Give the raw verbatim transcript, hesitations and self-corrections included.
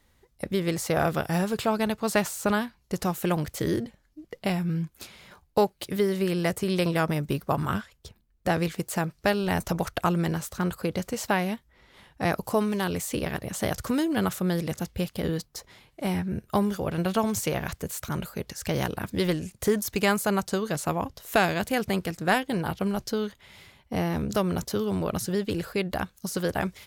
Vi vill se över överklagandeprocesserna. Det tar för lång tid. Och vi vill tillgängliggöra mer byggbar mark. Där vill vi till exempel ta bort allmänna strandskyddet i Sverige och kommunalisera det. Säga att kommunerna får möjlighet att peka ut eh, områden där de ser att ett strandskydd ska gälla. Vi vill tidsbegränsa naturreservat för att helt enkelt värna de, natur, eh, de naturområden som vi vill skydda och så vidare.